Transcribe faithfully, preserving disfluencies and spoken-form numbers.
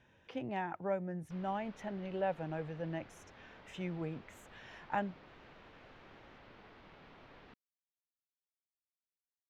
Looking at Romans nine, ten and eleven over the next few weeks, and